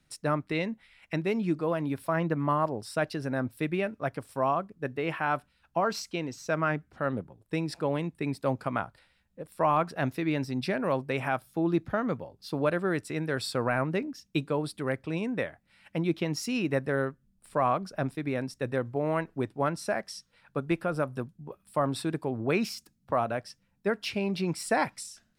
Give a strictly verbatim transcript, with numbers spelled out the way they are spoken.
it's dumped in. And then you go and you find a model such as an amphibian, like a frog, that they have. Our skin is semi-permeable. Things go in, things don't come out. Frogs, amphibians in general, they have fully permeable. So whatever it's in their surroundings, it goes directly in there. And you can see that they're frogs, amphibians, that they're born with one sex, but because of the pharmaceutical waste products, they're changing sex.